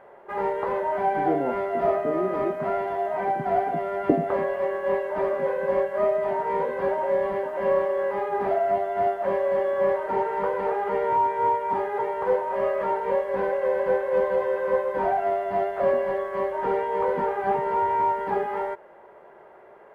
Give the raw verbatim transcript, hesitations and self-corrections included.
Excusez-moi.